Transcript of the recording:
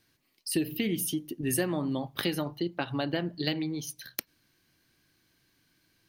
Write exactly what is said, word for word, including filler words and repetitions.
se félicite des amendements présentés par Madame la ministre.